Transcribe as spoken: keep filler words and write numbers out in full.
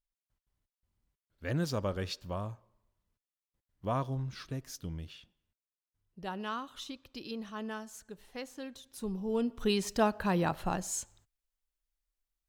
Wenn es aber recht war, warum schlägst du mich? Danach schickte ihn Hannas gefesselt zum Hohenpriester Kajaphas.